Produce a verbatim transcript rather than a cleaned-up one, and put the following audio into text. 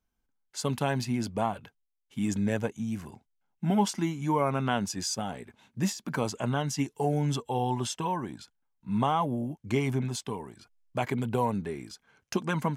Sometimes he is bad. He is never evil. Mostly you are on Anansi's side. This is because Anansi owns all the stories. Mawu gave him the stories, back in the Dawn days, took them from